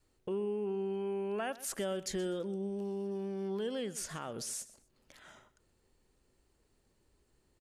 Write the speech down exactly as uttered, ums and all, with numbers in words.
Let's go to Lily's house.